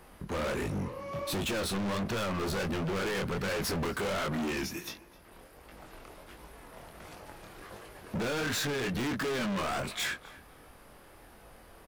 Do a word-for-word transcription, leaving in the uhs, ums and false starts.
Парень, сейчас он вон там на заднем дворе пытается быка объездить. Дальше дикая марш.